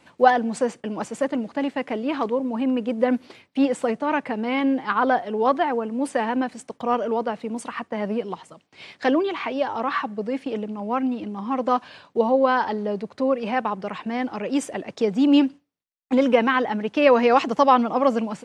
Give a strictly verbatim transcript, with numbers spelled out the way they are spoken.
والمؤسسات المختلفة كان ليها دور مهم جدا في السيطرة كمان على الوضع والمساهمة في استقرار الوضع في مصر حتى هذه اللحظة. خلوني الحقيقة أرحب بضيفي اللي منورني النهاردة، وهو الدكتور إيهاب عبد الرحمن، الرئيس الأكاديمي للجامعة الأمريكية، وهي واحدة طبعا من أبرز